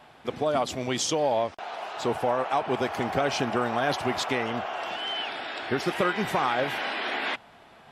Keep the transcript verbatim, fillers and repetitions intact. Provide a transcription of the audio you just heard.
The playoffs when we saw so far out with a concussion during last week's game. Here's the third and five.